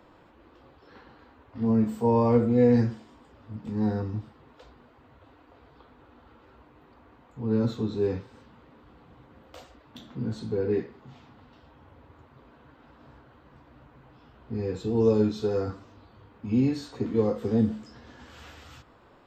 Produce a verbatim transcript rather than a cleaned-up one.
ninety-five, yeah. Um, what else was there? That's about it. Yeah, so all those uh, years, keep your eye out for them.